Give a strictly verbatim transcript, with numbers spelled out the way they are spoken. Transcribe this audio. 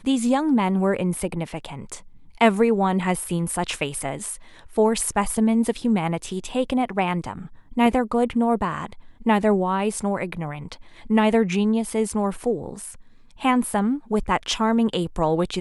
These young men were insignificant. Everyone has seen such faces, four specimens of humanity taken at random, neither good nor bad, neither wise nor ignorant, neither geniuses nor fools. Handsome, with that charming April which is